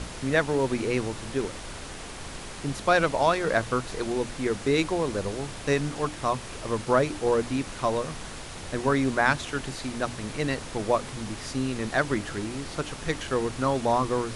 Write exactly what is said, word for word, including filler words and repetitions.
you never will be able to do it. In spite of all your efforts, it will appear big or little, thin or tough, of a bright or a deep color, and were you master to see nothing in it but what can be seen in every tree, such a picture would no longer